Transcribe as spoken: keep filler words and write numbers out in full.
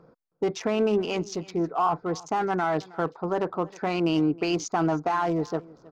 The Training Institute offers seminars for political training based on the values of